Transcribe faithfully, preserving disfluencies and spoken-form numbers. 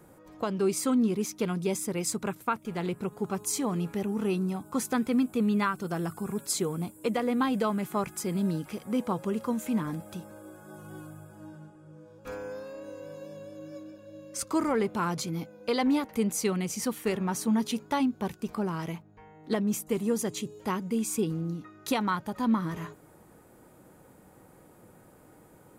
quando i sogni rischiano di essere sopraffatti dalle preoccupazioni per un regno costantemente minato dalla corruzione e dalle mai dome forze nemiche dei popoli confinanti. Scorro le pagine e la mia attenzione si sofferma su una città in particolare, la misteriosa città dei segni, chiamata Tamara.